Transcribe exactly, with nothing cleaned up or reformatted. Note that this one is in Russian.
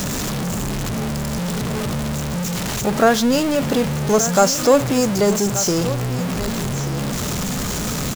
Упражнения при плоскостопии для детей.